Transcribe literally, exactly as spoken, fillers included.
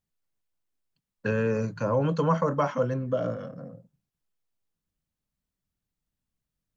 آه، ك- هو متمحور بقى حوالين بقى